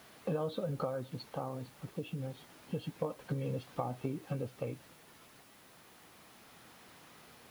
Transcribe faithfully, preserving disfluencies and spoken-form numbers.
It also encourages Taoist practitioners to support the Communist Party and the state.